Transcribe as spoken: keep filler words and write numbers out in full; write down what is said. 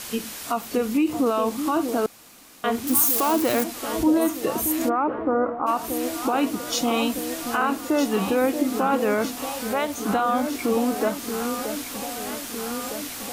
of the Wicklow Hotel, and his father, who let the strapper up by the chain after the dirty water went down through the